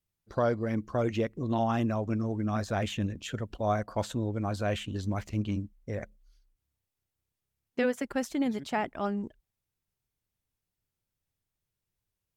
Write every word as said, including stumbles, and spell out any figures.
program project line of an organisation. It should apply across an organisation is my thinking. Yeah. There was a question in the chat on